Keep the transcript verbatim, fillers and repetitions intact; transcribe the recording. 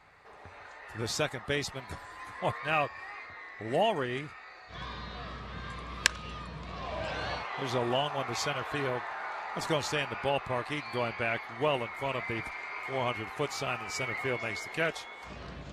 The second baseman going out, Laurie. There's a long one to center field. That's going to stay in the ballpark. Eaton going back well in front of the four hundred foot sign in center field makes the catch.